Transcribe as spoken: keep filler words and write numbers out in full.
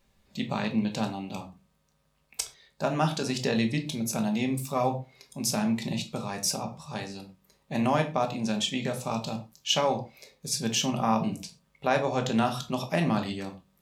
die beiden miteinander. Dann machte sich der Levit mit seiner Nebenfrau und seinem Knecht bereit zur Abreise. Erneut bat ihn sein Schwiegervater: »Schau, es wird schon Abend. Bleibe heute Nacht noch einmal hier.«